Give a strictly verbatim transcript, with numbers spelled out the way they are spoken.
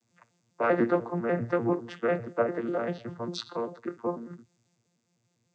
Beide Dokumente wurden später bei der Leiche von Scott gefunden.